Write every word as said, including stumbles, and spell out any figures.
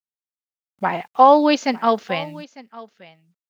Right. Always and often.